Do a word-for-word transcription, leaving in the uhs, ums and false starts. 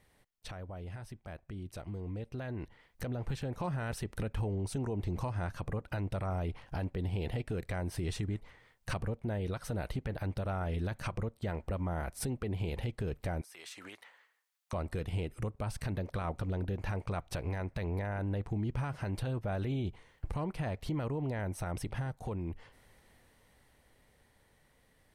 ชายวัยห้าสิบแปดปีจากเมืองเมดแลนด์กำลังเผชิญข้อหาสิบกระทงซึ่งรวมถึงข้อหาขับรถอันตรายอันเป็นเหตุให้เกิดการเสียชีวิตขับรถในลักษณะที่เป็นอันตรายและขับรถอย่างประมาทซึ่งเป็นเหตุให้เกิดการเสียชีวิตก่อนเกิดเหตุรถบัสคันดังกล่าวกำลังเดินทางกลับจากงานแต่งงานในภูมิภาคฮันเตอร์แวลลีย์พร้อมแขกที่มาร่วมงานสามสิบห้าคน